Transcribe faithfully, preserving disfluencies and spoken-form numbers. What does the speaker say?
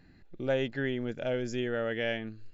Lay green with O zero again.